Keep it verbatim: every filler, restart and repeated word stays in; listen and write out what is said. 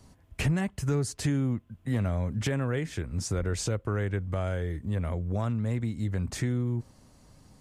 connect those two, you know, generations that are separated by, you know, one, maybe even two